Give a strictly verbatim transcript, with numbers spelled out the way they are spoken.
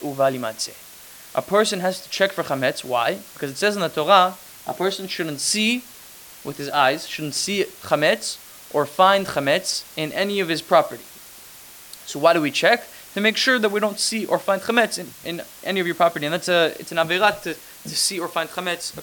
uval yimatzeh. A person has to check for chametz. Why? Because it says in the Torah, a person shouldn't see with his eyes, shouldn't see chametz or find chametz in any of his property. So why do we check? To make sure that we don't see or find chametz in, in any of your property. And that's a it's an averah to, to see or find chametz